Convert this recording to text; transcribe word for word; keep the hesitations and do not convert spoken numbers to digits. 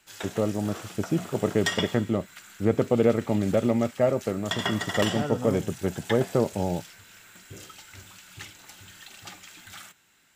necesito algo más específico, porque, por ejemplo, yo te podría recomendar lo más caro, pero no sé si te salga un Claro, poco de no. tu presupuesto o